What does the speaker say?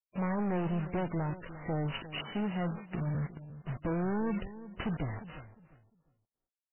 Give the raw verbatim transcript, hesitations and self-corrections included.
My Lady Deadlock says she has been bored to death.